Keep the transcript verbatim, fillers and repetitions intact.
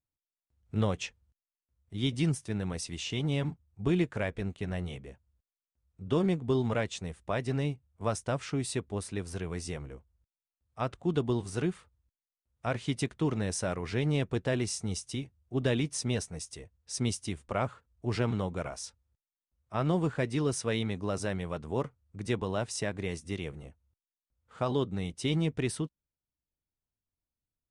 Ночь. Единственным освещением были крапинки на небе. Домик был мрачной впадиной в оставшуюся после взрыва землю. Откуда был взрыв? Архитектурное сооружение пытались снести, удалить с местности, смести в прах уже много раз. Оно выходило своими глазами во двор, где была вся грязь деревни. Холодные тени присутствовали.